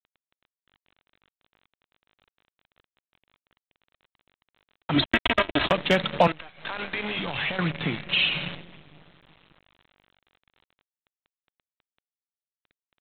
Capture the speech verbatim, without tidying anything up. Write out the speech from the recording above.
I'm speaking of the subject, understanding your heritage.